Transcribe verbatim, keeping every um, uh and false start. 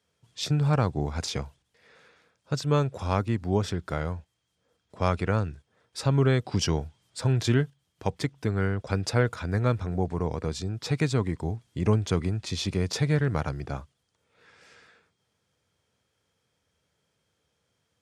신화라고 하지요. 하지만 과학이 무엇일까요? 과학이란 사물의 구조, 성질, 법칙 등을 관찰 가능한 방법으로 얻어진 체계적이고 이론적인 지식의 체계를 말합니다.